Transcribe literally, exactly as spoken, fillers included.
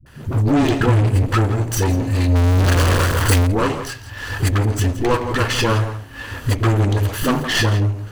We're going improvements in, in, in weight, improvements in blood pressure, improving liver function,